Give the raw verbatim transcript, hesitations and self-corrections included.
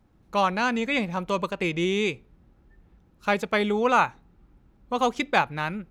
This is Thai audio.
ก่อนหน้านี้ก็ยังทำตัวปกติดีใครจะไปรู้ล่ะว่าเขาคิดแบบนั้น